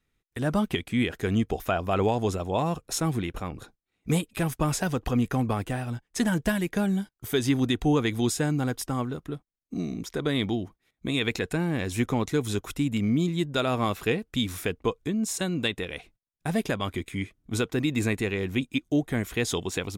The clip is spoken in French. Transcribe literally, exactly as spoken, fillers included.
La Banque Q est reconnue pour faire valoir vos avoirs sans vous les prendre. Mais quand vous pensez à votre premier compte bancaire, tu sais, dans le temps à l'école, là, vous faisiez vos dépôts avec vos scènes dans la petite enveloppe. Là. Hum, c'était bien beau. Mais avec le temps, ce vieux compte-là vous a coûté des milliers de dollars en frais, puis vous ne faites pas une scène d'intérêt. Avec la Banque Q, vous obtenez des intérêts élevés et aucun frais sur vos services